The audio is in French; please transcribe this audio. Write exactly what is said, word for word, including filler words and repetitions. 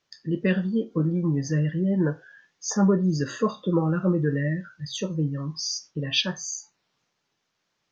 L'épervier aux lignes aériennes symbolise fortement l'armée de l'air, la surveillance et la chasse.